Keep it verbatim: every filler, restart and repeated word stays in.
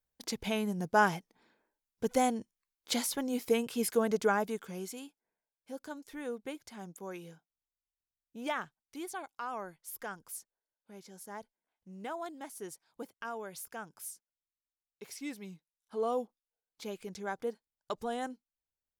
such a pain in the butt. But then, just when you think he's going to drive you crazy, he'll come through big time for you. Yeah, these are our skunks, Rachel said. No one messes with our skunks. Excuse me, hello? Jake interrupted. A plan?